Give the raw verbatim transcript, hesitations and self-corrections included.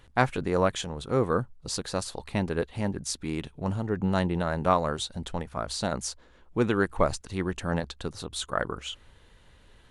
After the election was over, the successful candidate handed Speed one hundred ninety-nine dollars and twenty-five cents with the request that he return it to the subscribers.